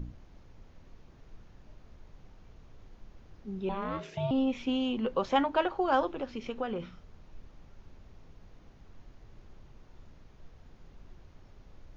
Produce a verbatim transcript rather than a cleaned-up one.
Ya, sí, sí. lo- O sea, nunca lo he jugado, pero sí sé cuál es.